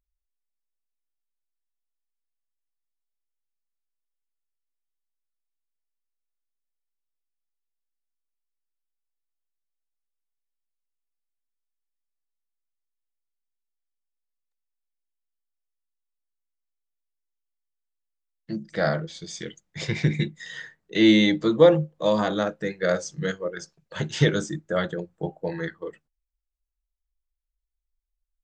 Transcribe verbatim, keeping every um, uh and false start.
Claro, eso es cierto. Y pues bueno, ojalá tengas mejores compañeros y te vaya un poco mejor.